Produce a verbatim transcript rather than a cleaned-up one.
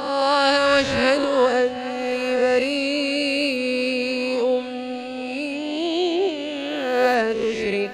وأشهد أني بريء مما تشركون